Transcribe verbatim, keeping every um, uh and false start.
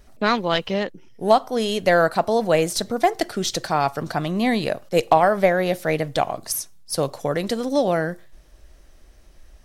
Sounds like it. Luckily, there are a couple of ways to prevent the Kushtaka from coming near you. They are very afraid of dogs. So according to the lore,